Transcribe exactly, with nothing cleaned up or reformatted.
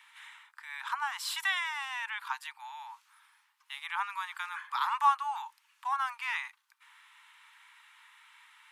그 하나의 시대를 가지고 얘기를 하는 거니까는 안 봐도 뻔한 게